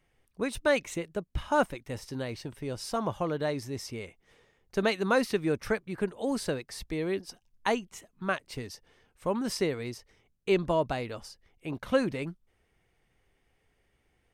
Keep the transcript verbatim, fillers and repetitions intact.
which makes it the perfect destination for your summer holidays this year. To make the most of your trip, you can also experience eight matches from the series in Barbados, including